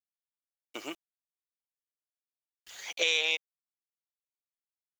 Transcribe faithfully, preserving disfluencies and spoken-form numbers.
Ujú. Eh